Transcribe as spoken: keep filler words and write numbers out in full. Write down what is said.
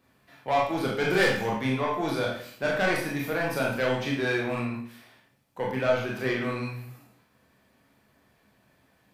O acuză, pe drept vorbind, o acuză. Dar care este diferența între a ucide un copilaj de trei luni